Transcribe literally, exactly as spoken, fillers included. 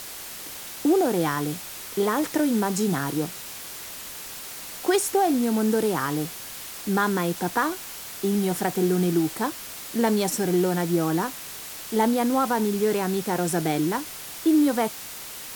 Uno reale, l'altro immaginario. Questo è il mio mondo reale. Mamma e papà, il mio fratellone Luca, la mia sorellona Viola, la mia nuova migliore amica Rosabella, il mio vecchio